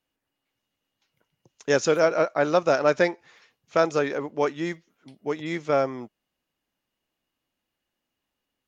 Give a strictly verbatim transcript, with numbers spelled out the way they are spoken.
Yeah, so I, I love that, and I think, Fanzo, what you've what you've um,